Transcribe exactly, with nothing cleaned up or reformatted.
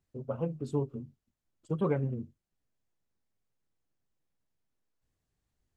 وبحب صوته. صوته جميل.